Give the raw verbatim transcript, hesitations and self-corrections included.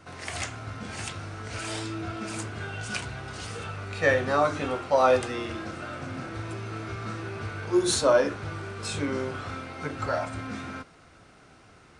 Okay, now I can apply the glue site to the graphic.